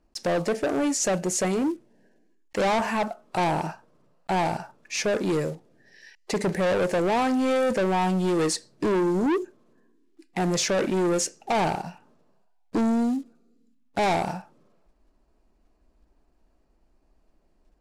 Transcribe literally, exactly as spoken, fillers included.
Spelled differently, said the same. They all have a, a, short U. To compare it with a long U, the long U is oo, and the short U is a, oo, a.